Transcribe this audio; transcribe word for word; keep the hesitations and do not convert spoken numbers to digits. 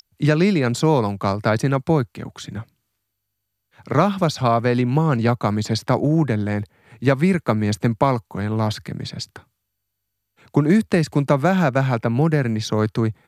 ja Lilian soolon kaltaisina poikkeuksina. Rahvas haaveili maan jakamisesta uudelleen ja virkamiesten palkkojen laskemisesta. Kun yhteiskunta vähä vähältä modernisoitui